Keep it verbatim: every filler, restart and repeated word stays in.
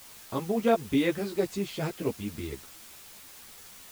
Ambuja bag حض گژھِ شےٚ ہتھ رۄپیہِ بیگ۔